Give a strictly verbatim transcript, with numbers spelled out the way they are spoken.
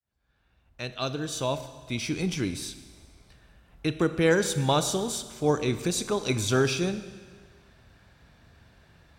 and other soft tissue injuries. It prepares muscles for a physical exertion